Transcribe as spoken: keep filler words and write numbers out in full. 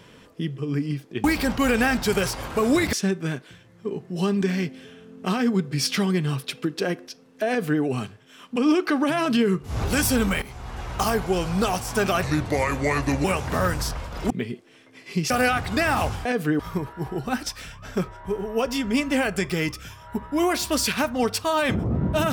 He believed it. We can put an end to this, but we said that one day I would be strong enough to protect everyone. But look around you. Listen to me. I will not stand idly by while the world burns. Me. He's gotta act now. Every what? What do you mean they're at the gate? We were supposed to have more time. Uh